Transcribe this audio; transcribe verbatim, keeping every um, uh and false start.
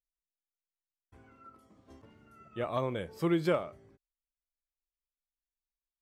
いや、あのね、それじゃあ、